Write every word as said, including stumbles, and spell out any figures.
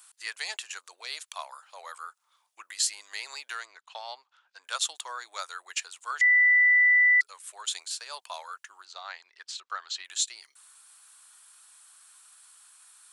The advantage of the wave power, however, would be seen mainly during the calm and desultory weather, which has versions of forcing sail power to resign its supremacy to steam.